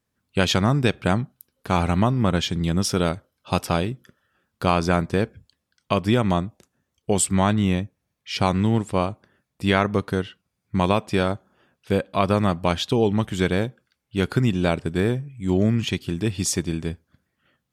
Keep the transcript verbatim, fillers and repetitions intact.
Yaşanan deprem, Kahramanmaraş'ın yanı sıra Hatay, Gaziantep, Adıyaman, Osmaniye, Şanlıurfa, Diyarbakır, Malatya ve Adana başta olmak üzere yakın illerde de yoğun şekilde hissedildi.